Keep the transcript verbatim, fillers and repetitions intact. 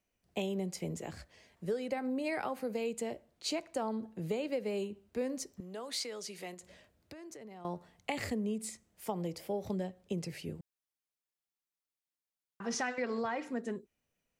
eenentwintig. Wil je daar meer over weten? Check dan w w w punt no sales event punt n l en geniet van dit volgende interview. We zijn weer live met een